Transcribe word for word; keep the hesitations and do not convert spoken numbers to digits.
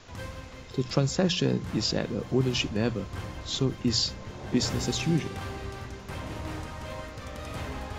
The transaction is at the ownership level, so it's business as usual.